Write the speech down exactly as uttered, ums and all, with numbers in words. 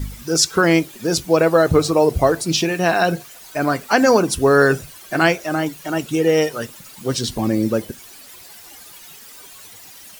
this crank, this whatever. I posted all the parts and shit it had, and like I know what it's worth, and I and I and I get it, like which is funny, like.